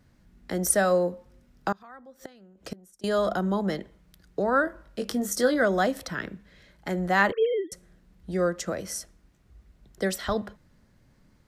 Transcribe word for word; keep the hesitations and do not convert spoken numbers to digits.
And so a horrible thing can steal a moment, or it can steal your lifetime. And that is your choice. There's help